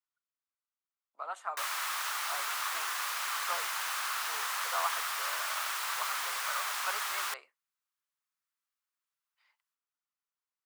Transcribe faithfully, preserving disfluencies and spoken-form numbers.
بلاش هبل. ايوه قول. طيب قول كده. واحد واحد ليا. فرق اتنين ليا.